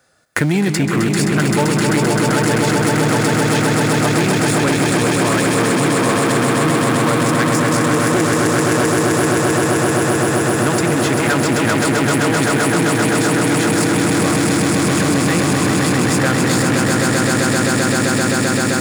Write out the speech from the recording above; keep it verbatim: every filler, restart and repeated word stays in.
Community groups and voluntary organizations are being persuaded to apply for a new grant access to Nottinghamshire County Council which will enable them to establish